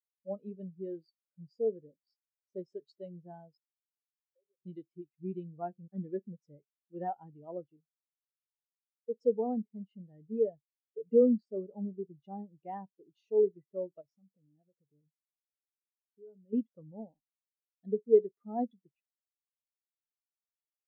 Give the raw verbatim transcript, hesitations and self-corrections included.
Won't even his conservatives say such things as they just need to teach reading, writing, and arithmetic without ideology? It's a well-intentioned idea, but doing so would only leave a giant gap that would surely be filled by something inevitable. We are made for more, and if we are deprived of the